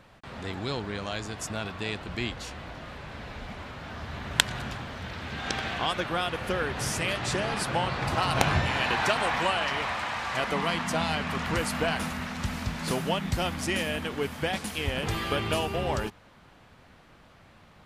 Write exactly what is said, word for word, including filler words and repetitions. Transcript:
they will realize it's not a day at the beach. On the ground at third, Sanchez, Moncada, and a double play at the right time for Chris Beck. So one comes in with Beck in, but no more.